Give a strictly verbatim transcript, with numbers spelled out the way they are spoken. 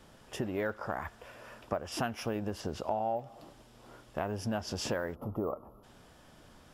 to the aircraft. But essentially this is all that is necessary to do it.